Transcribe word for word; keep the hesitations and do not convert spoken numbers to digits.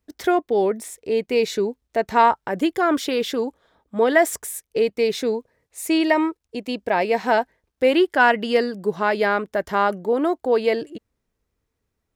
arthropods एतेषु तथा अधिकांशेषु molluscs एतेषु सीलम् इति प्रायः पेरिकार्डियल् गुहायां तथा गोनोकोएल्